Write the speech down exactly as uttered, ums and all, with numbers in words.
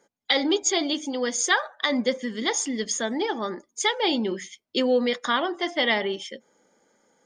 Almi d tallit n wass-a, anda tedla s llebsa-nniḍen d tamaynut, iwumi qqaren tatrarit.